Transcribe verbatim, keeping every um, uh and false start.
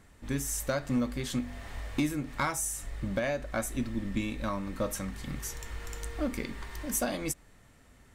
this starting location isn't as bad as it would be on Gods and Kings. Okay, Siamese